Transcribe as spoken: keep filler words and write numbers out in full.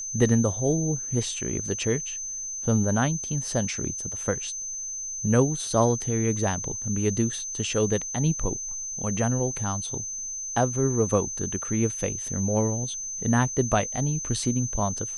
that in the whole history of the Church, from the nineteenth century to the first, no solitary example can be adduced to show that any pope or general council ever revoked a decree of faith or morals enacted by any preceding pontiff